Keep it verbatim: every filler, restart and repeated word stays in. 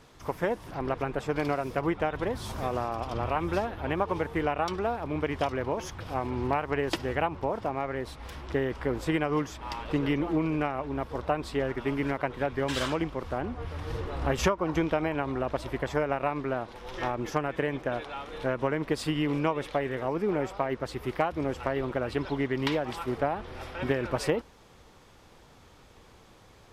Escofet, amb la plantació de noranta-vuit arbres a la, a la Rambla. Anem a convertir la Rambla en un veritable bosc, amb arbres de gran port, amb arbres que, que siguin adults tinguin una, una importància, que tinguin una quantitat d'ombra molt important. Això, conjuntament amb la pacificació de la Rambla amb zona trenta, eh, volem que sigui un nou espai de gaudi, un nou espai pacificat, un nou espai on la gent pugui venir a disfrutar del passeig.